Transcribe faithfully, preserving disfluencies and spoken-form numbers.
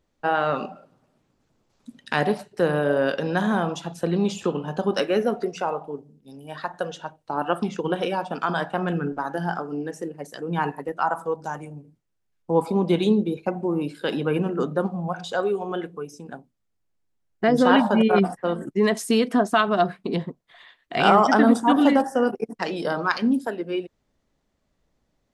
عرفت آه، انها مش هتسلمني الشغل، هتاخد اجازه وتمشي على طول. يعني هي حتى مش هتعرفني شغلها ايه عشان انا اكمل من بعدها، او الناس اللي هيسالوني على حاجات اعرف ارد عليهم. هو في مديرين بيحبوا يخ... يبينوا اللي قدامهم وحش قوي وهم اللي كويسين قوي. عايزه مش اقول لك عارفه ده دي بسبب. دي نفسيتها صعبه قوي يعني. يعني اه، حتى انا في مش عارفه ده الشغل. بسبب ايه الحقيقه، مع اني خلي بالك